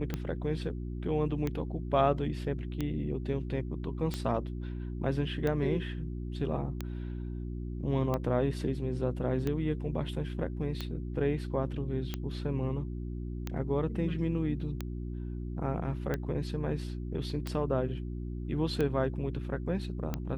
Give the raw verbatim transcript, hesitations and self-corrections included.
muita frequência porque eu ando muito ocupado e sempre que eu tenho tempo eu tô cansado. Mas antigamente, sei lá, um ano atrás, seis meses atrás, eu ia com bastante frequência, três, quatro vezes por semana. Agora tem diminuído a, a frequência, mas eu sinto saudade. E você vai com muita frequência para